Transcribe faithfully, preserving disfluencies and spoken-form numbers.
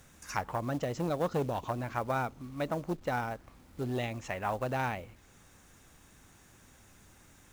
ขาดความมั่นใจซึ่งเราก็เคยบอกเขานะครับว่าไม่ต้องพูดจารุนแรงใส่เราก็ได้